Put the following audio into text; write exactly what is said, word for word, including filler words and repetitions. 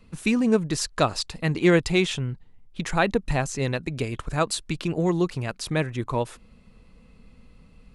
A feeling of disgust and irritation, he tried to pass in at the gate without speaking or looking at Smerdjakov.